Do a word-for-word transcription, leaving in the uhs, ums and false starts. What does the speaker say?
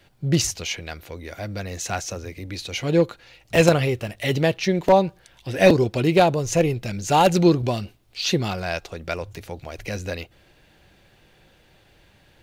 biztos, hogy nem fogja. Ebben én száz százalékig biztos vagyok. Ezen a héten egy meccsünk van, az Európa Ligában szerintem Salzburgban simán lehet, hogy Belotti fog majd kezdeni.